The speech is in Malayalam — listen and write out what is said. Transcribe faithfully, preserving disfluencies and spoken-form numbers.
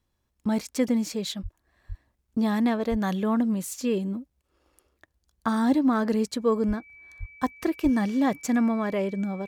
മരിച്ചതിനുശേഷം ഞാൻ അവരെ നല്ലോണം മിസ് ചെയ്യുന്നു. ആരും ആഗ്രഹിച്ചുപോകുന്ന അത്രയ്ക്ക് നല്ല അച്ഛനമ്മമാരായിരുന്നു അവർ.